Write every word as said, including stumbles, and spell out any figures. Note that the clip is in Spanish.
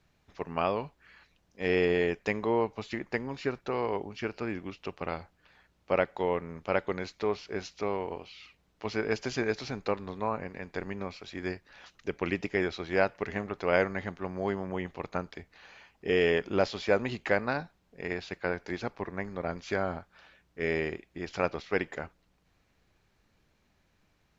formado. Eh, tengo, pues, sí, tengo un cierto, un cierto disgusto para, para con, para con estos, estos, pues, este, estos entornos, ¿no? En, en términos así de, de política y de sociedad. Por ejemplo, te voy a dar un ejemplo muy, muy, muy importante. Eh, la sociedad mexicana eh, se caracteriza por una ignorancia eh, estratosférica.